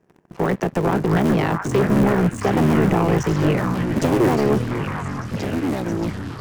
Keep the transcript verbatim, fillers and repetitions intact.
for it that the Rock Maniac saved more than seven hundred dollars a year. Don't let her